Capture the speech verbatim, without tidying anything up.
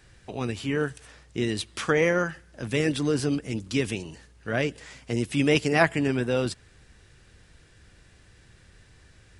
I want to hear is prayer, evangelism, and giving, right? And if you make an acronym of those,